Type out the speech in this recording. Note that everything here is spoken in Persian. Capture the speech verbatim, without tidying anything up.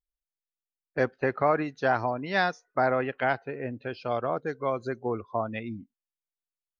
ابتکاری جهانی است برای قطع انتشارات گاز گلخانه‌ای